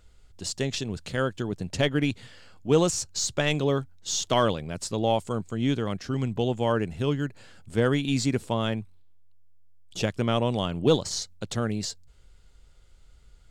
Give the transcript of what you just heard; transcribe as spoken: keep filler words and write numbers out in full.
distinction, with character, with integrity. Willis Spangler Starling. That's the law firm for you. They're on Truman Boulevard in Hilliard. Very easy to find. Check them out online. Willis Attorneys